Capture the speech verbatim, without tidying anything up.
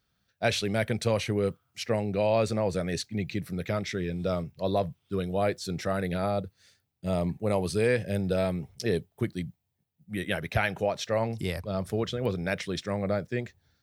Ashley McIntosh, who were strong guys, and I was only a skinny kid from the country, and um, I loved doing weights and training hard um, when I was there, and um, yeah, quickly, you know, became quite strong. Yeah, unfortunately, um, wasn't naturally strong, I don't think.